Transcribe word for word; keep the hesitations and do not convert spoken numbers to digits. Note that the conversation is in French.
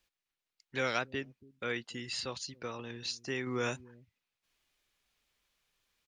Le rapide a été sorti par le Steaua.